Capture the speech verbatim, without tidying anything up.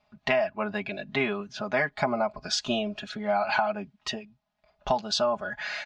dead. What are they going to do? So they're coming up with a scheme to figure out how to, to pull this over.